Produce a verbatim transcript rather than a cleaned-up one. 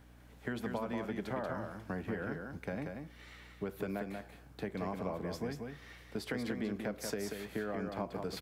Here's the, Here's body, the body of the guitar, of the guitar right, right here, here okay, okay. with the, with neck, the neck taken, taken off it, obviously. obviously. The strings, the strings are being kept, kept safe here on top, on top of this